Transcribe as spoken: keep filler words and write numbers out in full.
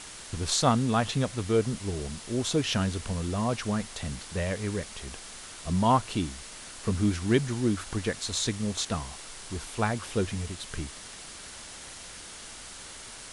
with the sun lighting up the verdant lawn, also shines upon a large white tent there erected, a marquee from whose ribbed roof projects a signal staff, with flag floating at its peak.